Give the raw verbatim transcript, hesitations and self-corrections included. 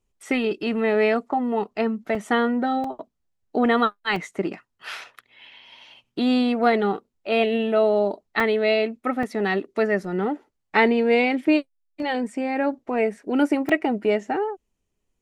Sí, y me veo como empezando una ma- maestría. Y bueno, en lo, a nivel profesional, pues eso, ¿no? A nivel fi- financiero, pues uno siempre que empieza